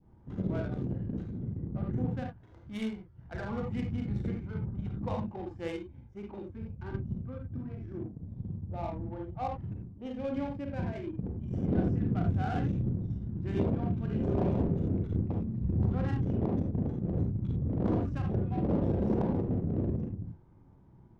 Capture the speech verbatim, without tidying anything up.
Voilà. Donc il faut faire pied. Alors l'objectif de ce que je veux vous dire comme conseil, c'est qu'on fait un petit peu tous les jours. Là, vous voyez, hop, les oignons c'est pareil. Ici, là, c'est le passage. Vous avez vu entre les oignons. Voilà. Tout simplement pour ceci.